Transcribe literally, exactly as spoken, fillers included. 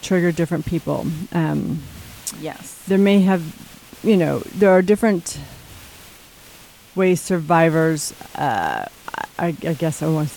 trigger different people. Um, yes. There may have, you know, there are different ways survivors, uh, I, I guess I want